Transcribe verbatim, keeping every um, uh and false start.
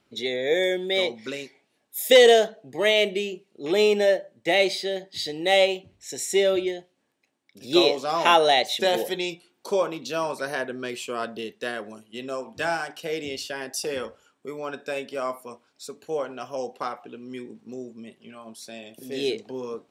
Jeremy. Don't blink. Fitta, Brandy, Lena, Daisha, Shanae, Cecilia. It yeah, goes on. Holla at you, Stephanie, boy. Courtney Jones. I had to make sure I did that one. You know, Don, Katie, and Chantel. We want to thank y'all for supporting the whole popular mu movement. You know what I'm saying? Facebook. Yeah.